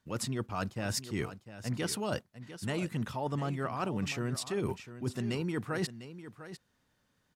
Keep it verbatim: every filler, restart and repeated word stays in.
what's in your podcast queue. Podcast and guess what? And guess now what? You can call them now on your auto insurance too, with the Name Your Price. Name Your Price.